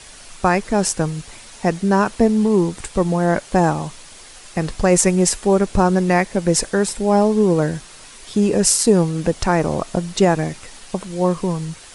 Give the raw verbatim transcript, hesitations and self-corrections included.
by custom, had not been moved from where it fell, and placing his foot upon the neck of his erstwhile ruler, he assumed the title of Jeddak of Warhun.